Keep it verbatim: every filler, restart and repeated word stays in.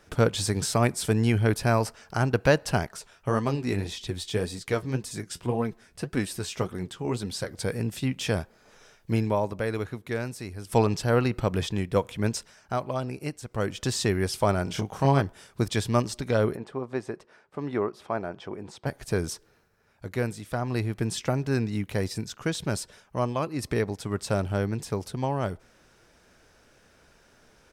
Purchasing sites for new hotels and a bed tax are among the initiatives Jersey's government is exploring to boost the struggling tourism sector in future. Meanwhile, the Bailiwick of Guernsey has voluntarily published new documents outlining its approach to serious financial crime, with just months to go into a visit from Europe's financial inspectors. A Guernsey family who've been stranded in the U K since Christmas are unlikely to be able to return home until tomorrow.